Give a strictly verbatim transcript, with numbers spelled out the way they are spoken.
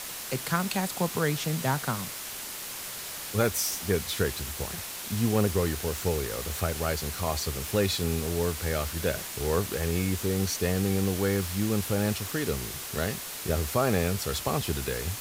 at comcast corporation dot com. Let's get straight to the point. You want to grow your portfolio to fight rising costs of inflation or pay off your debt or anything standing in the way of you and financial freedom, right? Yahoo Finance, our sponsor today,